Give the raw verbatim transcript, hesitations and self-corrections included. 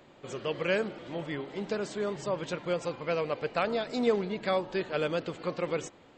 Bardzo dobry, mówił interesująco, wyczerpująco odpowiadał na pytania i nie unikał tych elementów kontrowersyjnych.